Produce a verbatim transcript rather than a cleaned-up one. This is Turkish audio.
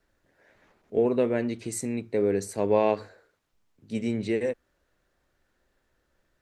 Orada bence kesinlikle böyle sabah gidince